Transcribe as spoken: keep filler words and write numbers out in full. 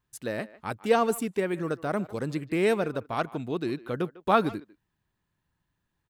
ல அத்தியாவசிய தேவைகளோட தரம் குறைஞ்சுகிட்டே வர்றத பார்க்கும்போது கடுப்பாகுது.